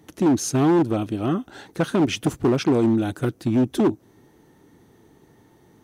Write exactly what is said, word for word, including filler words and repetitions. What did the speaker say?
עם סאונד ואווירה, כך גם בשיתוף פעולה שלו עם להקת יו טו.